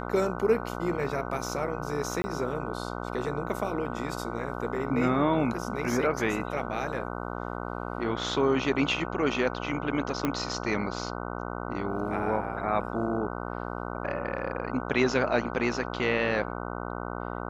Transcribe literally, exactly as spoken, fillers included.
ficando por aqui, né? Já passaram dezesseis anos. Acho que a gente nunca falou disso, né? Também nem, Não, nunca, nem primeira sei vez. Que você trabalha. Eu sou gerente de projeto de implementação de sistemas. Eu ah. acabo... É, empresa, a empresa quer,